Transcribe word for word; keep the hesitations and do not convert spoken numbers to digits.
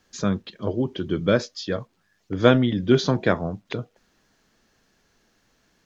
cinq route de Bastia, vingt mille deux cent quarante